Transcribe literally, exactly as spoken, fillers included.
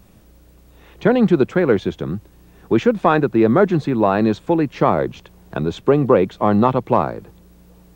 Turning to the trailer system, we should find that the emergency line is fully charged and the spring brakes are not applied.